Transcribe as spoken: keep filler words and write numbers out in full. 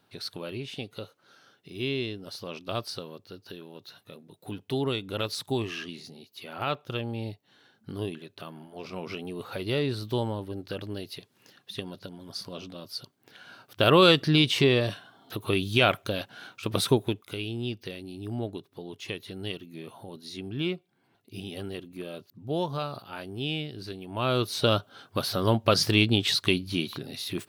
этих скворечниках и наслаждаться вот этой вот как бы культурой городской жизни, театрами, ну или там можно уже не выходя из дома в интернете всем этому наслаждаться. Второе отличие, такое яркое, что поскольку каиниты, они не могут получать энергию от Земли и энергию от Бога, они занимаются в основном посреднической деятельностью.